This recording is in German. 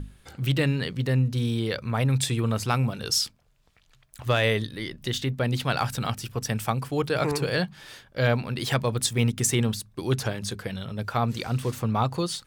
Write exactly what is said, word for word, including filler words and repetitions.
wie denn, wie denn die Meinung zu Jonas Langmann ist. Weil der steht bei nicht mal achtundachtzig Prozent Fangquote aktuell. Mhm. Ähm, und ich habe aber zu wenig gesehen, um es beurteilen zu können. Und da kam die Antwort von Markus,